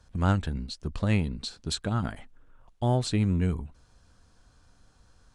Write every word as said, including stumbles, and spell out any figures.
The mountains, the plains, the sky, all seemed new.